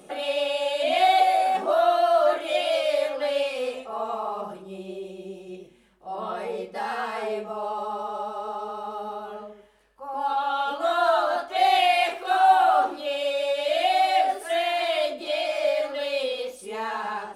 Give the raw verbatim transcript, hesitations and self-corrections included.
Пригоріли огні, ой, дай Бог. Коло тих огнів сиділи свята.